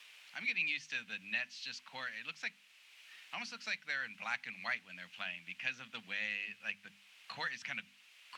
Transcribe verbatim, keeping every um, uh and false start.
I'm getting used to the Nets just court. It looks like, almost looks like they're in black and white when they're playing because of the way, like the court is kind of